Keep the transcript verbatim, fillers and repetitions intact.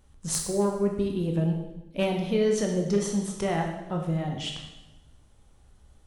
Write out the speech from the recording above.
The score would be even, and his and the Dissent's death avenged.